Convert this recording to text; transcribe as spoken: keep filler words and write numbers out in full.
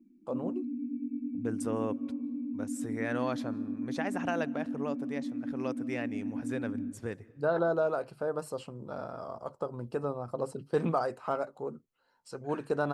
قانوني. بالظبط. بس يعني هو عشان مش عايز احرق لك بقى اخر لقطه دي، عشان اخر لقطه دي يعني محزنه بالنسبه لي. لا لا لا لا، كفاية بس عشان آه، أكتر من كده أنا خلاص الفيلم هيتحرق كله. سيبهولي كده، أنا